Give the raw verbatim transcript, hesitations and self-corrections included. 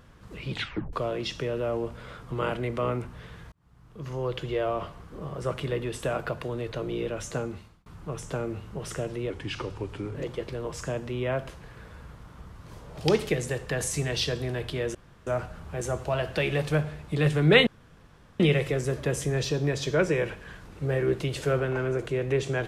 hírokkal is, például a Marniban volt ugye a, az Aki legyőzte Al Caponét, amiért aztán, aztán Oscar-díjat is kapott. Egyetlen Oscar-díját. Hogy kezdett el színesedni neki ez a, ez a paletta, illetve, illetve mennyire kezdett el színesedni? Ez csak azért merült így föl bennem ez a kérdés, mert